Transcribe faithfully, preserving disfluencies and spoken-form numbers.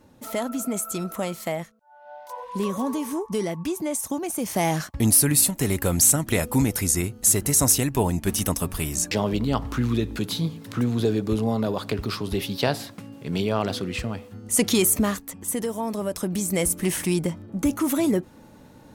faire business team point f r. Les rendez-vous de la Business Room S F R. Une solution télécom simple et à coût maîtrisé, c'est essentiel pour une petite entreprise. J'ai envie de dire, plus vous êtes petit, plus vous avez besoin d'avoir quelque chose d'efficace, et meilleure la solution est. Ce qui est smart, c'est de rendre votre business plus fluide. Découvrez le